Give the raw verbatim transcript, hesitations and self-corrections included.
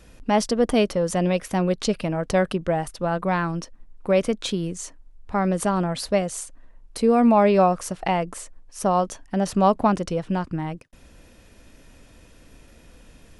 Mash the potatoes and mix them with chicken or turkey breast well ground, grated cheese, Parmesan or Swiss, two or more yolks of eggs, salt, and a small quantity of nutmeg.